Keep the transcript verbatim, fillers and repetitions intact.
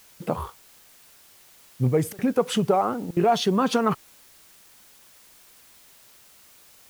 ובהסתכלות הפשוטה נראה שמה שאנחנו